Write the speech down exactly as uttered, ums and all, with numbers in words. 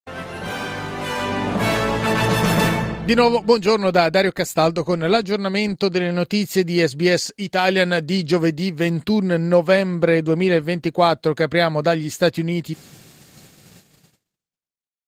Di nuovo buongiorno da Dario Castaldo con l'aggiornamento delle notizie di S B S Italian di giovedì ventuno novembre duemilaventiquattro che apriamo dagli Stati Uniti.